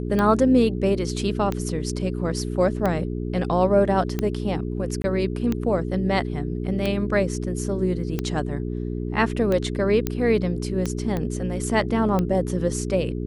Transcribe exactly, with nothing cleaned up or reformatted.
Then Al-Damigh bade his chief officers take horse forthright, and all rode out to the camp, whence Gharib came forth and met him, and they embraced and saluted each other. After which Gharib carried him to his tents, and they sat down on beds of estate,